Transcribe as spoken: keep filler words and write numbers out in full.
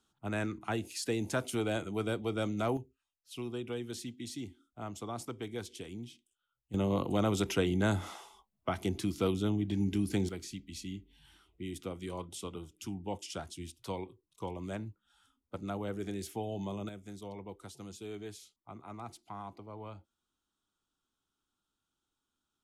And then I stay in touch with them, with them, with them now through their driver C P C. Um, so that's the biggest change. You know, when I was a trainer back in two thousand, we didn't do things like C P C. We used to have the odd sort of toolbox chats, we used to call, call them then. But now everything is formal and everything's all about customer service. And, and that's part of our